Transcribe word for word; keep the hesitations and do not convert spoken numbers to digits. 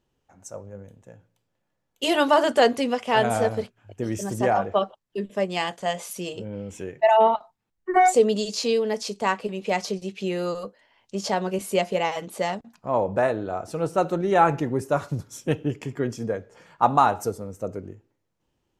Vacanza, ovviamente. Io non vado tanto in vacanza Ah, perché devi sono stata un studiare. po' impegnata, sì. Mm, sì. Però se mi dici una città che mi piace di più, diciamo che sia Firenze. Oh, bella. Sono stato lì anche quest'anno, sì, che coincidenza. A marzo sono stato lì.